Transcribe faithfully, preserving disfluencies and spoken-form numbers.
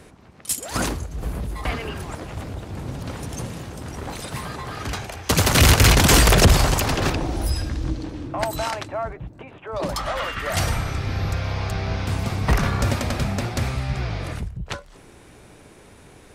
Enemy mark. All bounty targets destroyed. Hello, Jack.